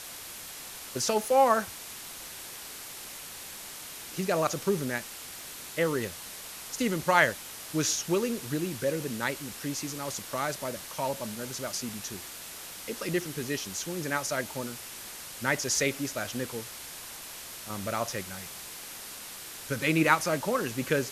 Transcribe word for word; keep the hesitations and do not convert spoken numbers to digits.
But so far, he's got a lot to prove in that area. Stephen Pryor. Was Swilling really better than Knight in the preseason? I was surprised by that call-up. I'm nervous about C B two. They play different positions. Swilling's an outside corner. Knight's a safety slash nickel. Um, but I'll take Knight. But they need outside corners because